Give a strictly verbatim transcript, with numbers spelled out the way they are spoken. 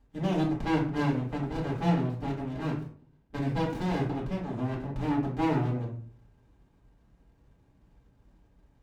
You know that the poet made in front of other fellows back in the earth, and he felt sorry for the people who were compared to Bill and them.